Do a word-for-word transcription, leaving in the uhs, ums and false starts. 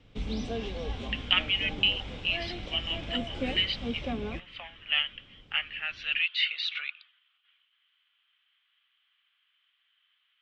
Community is one of the oldest in Newfoundland and has a rich history.